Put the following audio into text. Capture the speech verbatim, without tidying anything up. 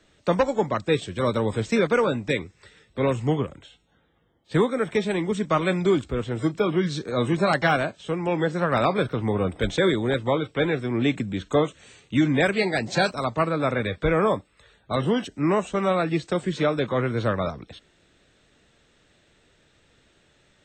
Tampoc ho comparteixo, jo la trobo festiva, però ho entenc. Però els mugrons. Segur que no es queixa ningú si parlem d'ulls, però sens dubte els ulls, els ulls de la cara són molt més desagradables que els mugrons. Penseu-hi, unes boles plenes d'un líquid viscós i un nervi enganxat a la part del darrere. Però no, els ulls no són a la llista oficial de coses desagradables.